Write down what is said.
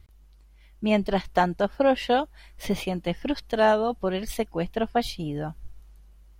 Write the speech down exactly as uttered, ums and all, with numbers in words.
Mientras tanto Frollo se siente frustrado por el secuestro fallido.